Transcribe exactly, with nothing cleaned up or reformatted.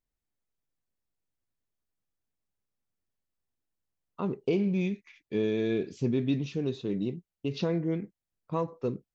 Abi en büyük e, sebebini şöyle söyleyeyim. Geçen gün kalktım.